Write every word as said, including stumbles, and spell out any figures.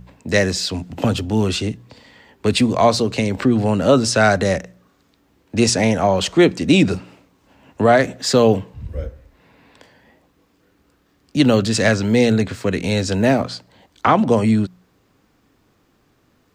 that is some bunch of bullshit. But you also can't prove on the other side that this ain't all scripted either, right? So, right. you know, just as a man looking for the ins and outs, I'm going to use